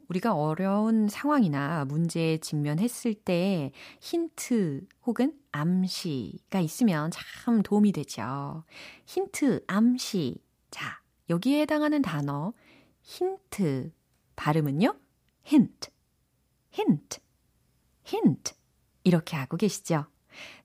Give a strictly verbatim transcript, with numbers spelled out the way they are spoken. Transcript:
우리가 어려운 상황이나 문제에 직면했을 때 힌트 혹은 암시가 있으면 참 도움이 되죠. 힌트, 암시. 자, 여기에 해당하는 단어 힌트 발음은요. hint, hint, hint 이렇게 하고 계시죠.